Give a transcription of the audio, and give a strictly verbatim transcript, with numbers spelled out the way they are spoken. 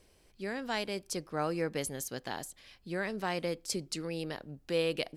You're invited to grow your business with us. You're invited to dream big